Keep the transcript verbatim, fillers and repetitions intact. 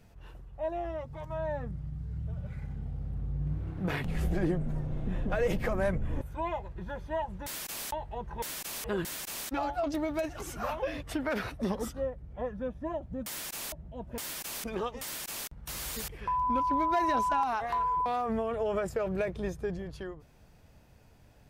Allez, quand même. Backflip. Allez, quand même. Fort, je cherche des entre... Non, non, tu peux pas dire ça. Non. Tu peux pas dire ça. Ok, je cherche des entre... Non. Non, tu peux pas dire ça. Oh, mon... on va se faire blacklist de YouTube.